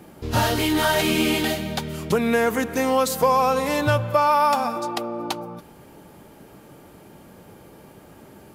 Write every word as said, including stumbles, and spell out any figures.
When everything was falling apart,